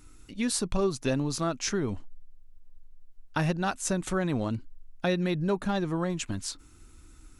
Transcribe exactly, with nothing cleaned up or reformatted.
You supposed, then, was not true. I had not sent for anyone. I had made no kind of arrangements.